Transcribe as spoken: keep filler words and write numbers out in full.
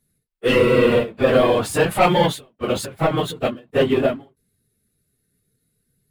Eh, pero ser famoso, pero ser famoso también te ayuda mucho.